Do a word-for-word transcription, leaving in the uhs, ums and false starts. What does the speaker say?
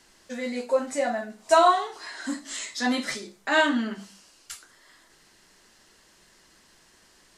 Je vais les compter en même temps. J'en ai pris un,